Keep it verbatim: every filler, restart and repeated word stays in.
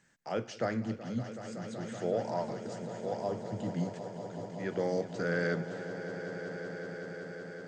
Alpsteingebiet, das ist ein Voralpengebiet. Wir dort äh,